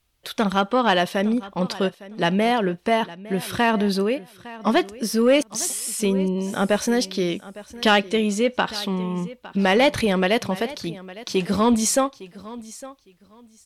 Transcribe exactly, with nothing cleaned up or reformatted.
tout un rapport à la famille entre la mère, le père, le frère de Zoé. En fait, Zoé, c'est une, un personnage qui est caractérisé par son mal-être et un mal-être en fait qui, qui est grandissant.